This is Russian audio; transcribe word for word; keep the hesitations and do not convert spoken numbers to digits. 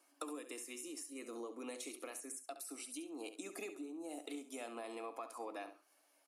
В этой связи следовало бы начать процесс обсуждения и укрепления регионального подхода.